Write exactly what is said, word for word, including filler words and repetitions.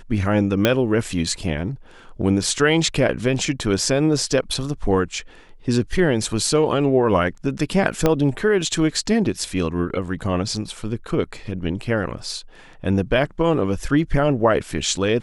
behind the metal refuse can. When the strange cat ventured to ascend the steps of the porch, his appearance was so unwarlike that the cat felt encouraged to extend its field of reconnaissance, for the cook had been careless, and the backbone of a three-pound whitefish lay at